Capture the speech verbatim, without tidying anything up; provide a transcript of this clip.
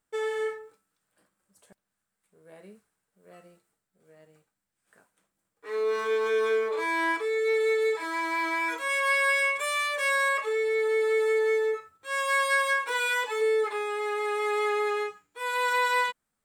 Let's try. Ready, ready, ready, go.